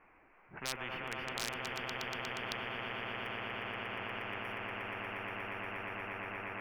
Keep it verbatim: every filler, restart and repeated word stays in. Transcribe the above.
Lade się